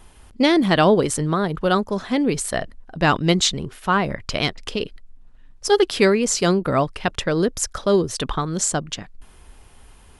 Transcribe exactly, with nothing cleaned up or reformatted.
Nan had always in mind what Uncle Henry said about mentioning fire to Aunt Kate, so the curious young girl kept her lips closed upon the subject.